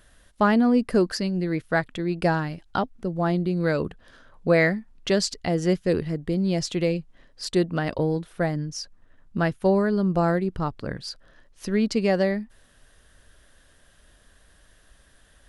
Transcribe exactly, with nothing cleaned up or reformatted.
finally coaxing the refractory Guy up the winding road, where, just as if it had been yesterday, stood my old friends, my four Lombardy poplars, three together,